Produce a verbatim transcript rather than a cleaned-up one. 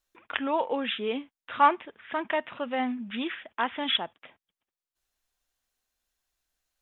Clos Augier, trente, cent quatre-vingt-dix à Saint-Chapt